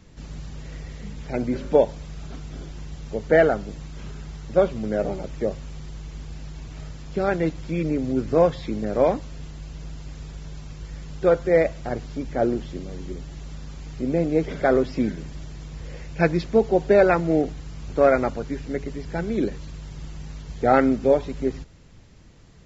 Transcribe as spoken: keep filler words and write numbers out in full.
Θα της πω, κοπέλα μου, δώσ' μου νερό να πιω. Και αν εκείνη μου δώσει νερό, τότε αρχή καλούσι μαζί, σημαίνει έχει καλοσύνη. Θα της πω, κοπέλα μου, τώρα να ποτίσουμε και τις καμήλες, και αν δώσει και